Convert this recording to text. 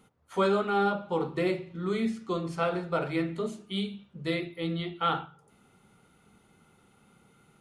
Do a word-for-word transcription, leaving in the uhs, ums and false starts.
Fue donada por D. Luis González Barrientos y D. Ñ. A.